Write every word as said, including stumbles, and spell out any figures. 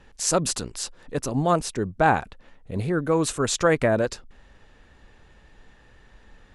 Substance. It's a monster bat, and here goes for a strike at it.